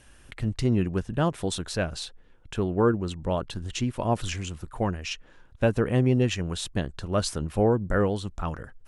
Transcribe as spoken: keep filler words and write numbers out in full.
continued with doubtful success, till word was brought to the chief officers of the Cornish that their ammunition was spent to less than four barrels of powder.